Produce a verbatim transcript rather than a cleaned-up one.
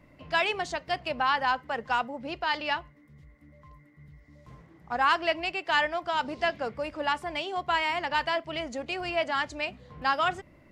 कड़ी मशक्कत के बाद आग पर काबू भी पा लिया और आग लगने के कारणों का अभी तक कोई खुलासा नहीं हो पाया है। लगातार पुलिस जुटी हुई है जांच में। नागौर से